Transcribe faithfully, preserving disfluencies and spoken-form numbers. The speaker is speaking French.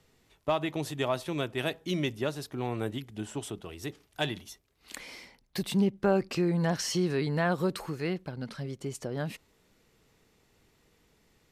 par des considérations d'intérêt immédiat. C'est ce que l'on indique de sources autorisées à l'Élysée. Toute une époque, une archive, une art retrouvée par notre invité historien.